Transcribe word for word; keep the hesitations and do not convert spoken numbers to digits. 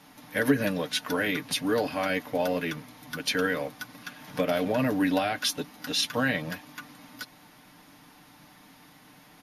everything looks great. It's real high quality material, but I want to relax the, the spring